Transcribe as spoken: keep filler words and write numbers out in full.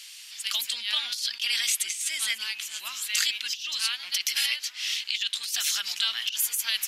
Quand on pense qu'elle est restée seize années au pouvoir, très peu de choses ont été faites. Et je trouve ça vraiment dommage.